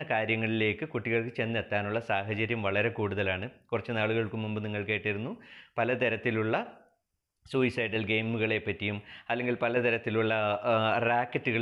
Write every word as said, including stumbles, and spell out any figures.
കാര്യങ്ങളിലേക്ക് കുട്ടികൾക്ക് ചെന്നെത്താനുള്ള സാഹചര്യം വളരെ കൂടുതലാണ്. കുറച്ച് നാളുകൾക്ക് മുമ്പ് നിങ്ങൾ കേട്ടിരുന്നു പലതരത്തിലുള്ള സൂയിസൈഡൽ ഗെയിമുകളെ പറ്റിയും അല്ലെങ്കിൽ പലതരത്തിലുള്ള റാക്കറ്റുകൾ